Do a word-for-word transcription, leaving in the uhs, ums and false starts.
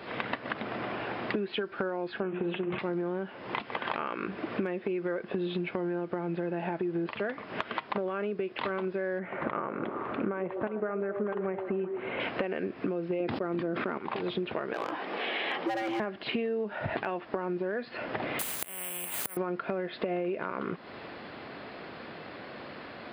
Booster Pearls from Physicians Formula. Um, my favorite Physicians Formula bronzer, the Happy Booster. Milani Baked Bronzer, um, my Sunny Bronzer from N Y C, then a Mosaic Bronzer from Physicians Formula. Then I have two e l f bronzers, a Revlon Color Stay um,